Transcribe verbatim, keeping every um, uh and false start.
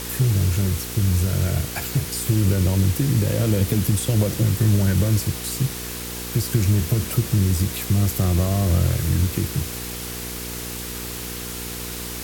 Finalement, j'ai un petit peu de misère à, à suivre la normalité. D'ailleurs, la qualité du son va être un peu moins bonne cette fois-ci, puisque je n'ai pas tous mes équipements standards euh, U K.